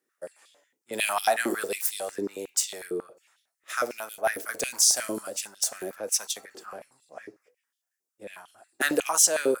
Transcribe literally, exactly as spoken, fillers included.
You know, I don't really feel the need to have another life. I've done so much in this one. I've had such a good time. Like, you know, and also